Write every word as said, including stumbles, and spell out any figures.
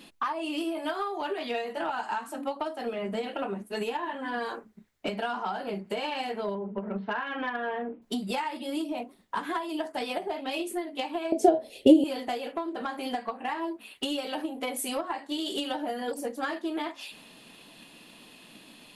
Ay, dije, no, bueno, yo he trabajado, hace poco terminé el taller con la maestra Diana, he trabajado en el TEDO, por Rosana, y ya, y yo dije, ajá, y los talleres de Meisner que has hecho, y el taller con Matilda Corral, y en los intensivos aquí, y los de Deus Ex Machina,